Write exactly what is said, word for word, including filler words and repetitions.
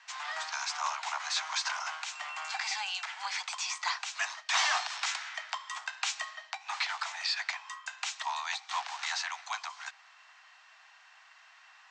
¿Usted ha estado alguna vez secuestrada? Que soy muy fetichista. ¡Mentira! No quiero que me dissequen. Todo esto podía ser un cuento.